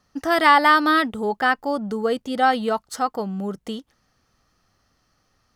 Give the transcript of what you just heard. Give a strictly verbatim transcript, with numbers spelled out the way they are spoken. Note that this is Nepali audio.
ग्रन्थरालामा ढोकाको दुवैतिर यक्षको मूर्ति